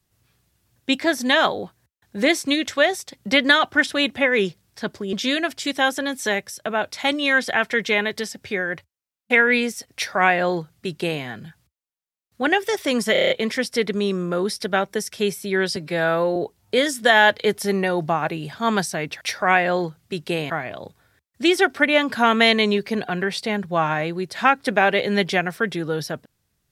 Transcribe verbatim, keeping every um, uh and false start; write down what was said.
Because no, this new twist did not persuade Perry to plead. In June of two thousand six, about ten years after Janet disappeared, Perry's trial began. One of the things that interested me most about this case years ago is that it's a no-body homicide trial began. Trial. These are pretty uncommon, and you can understand why. We talked about it in the Jennifer Dulos episode.